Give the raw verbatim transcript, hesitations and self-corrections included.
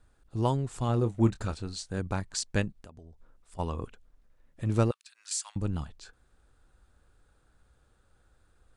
A long file of woodcutters, their backs bent double, followed, enveloped in the sombre night.